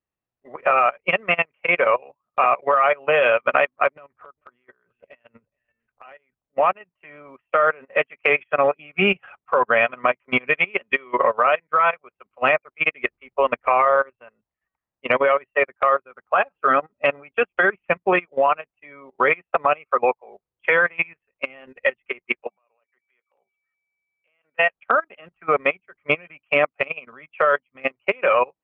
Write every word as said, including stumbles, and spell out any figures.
uh, in Mankato, uh, where I live, and I've, I've known Kirk for years, and, and I wanted to start an educational E V program in my community and do a ride and drive with some philanthropy to get people in the cars. And, you know, we always say the cars are the classroom, and we just very simply wanted to raise some money for local charities and educate people about electric vehicles. And that turned into a major community campaign, Recharge Mankato,